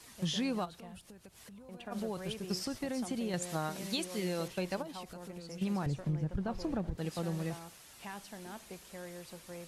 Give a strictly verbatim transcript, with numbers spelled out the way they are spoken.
живо о том, что это клёвая работа, что это супер интересно. Есть ли твои товарищи, которые занимались, там, за продавцом работали, подумали?